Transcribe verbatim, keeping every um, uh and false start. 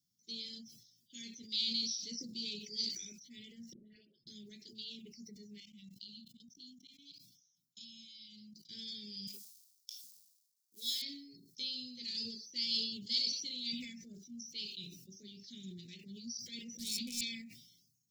feel hard to manage, this would be a good alternative that I would um, recommend because it does not have any proteins in it. And um, one thing that I would say, let it sit in your hair for a few seconds before you comb it. Like when you spray this on your hair,